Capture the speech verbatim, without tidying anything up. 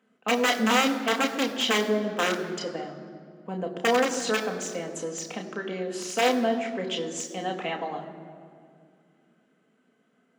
Oh, let none ever think children a burden to them, when the poorest circumstances can produce so much riches in a Pamela.